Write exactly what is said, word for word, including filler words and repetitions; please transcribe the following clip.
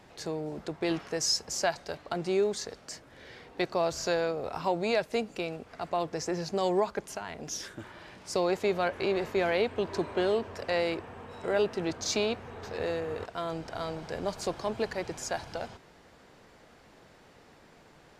to, to build this setup and use it. Because uh, how we are thinking about this, this is no rocket science. So if we, were, if we are able to build a relatively cheap uh, and, and not so complicated setup,